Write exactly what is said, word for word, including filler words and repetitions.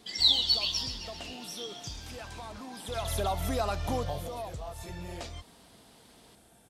C'est la vie à la côte.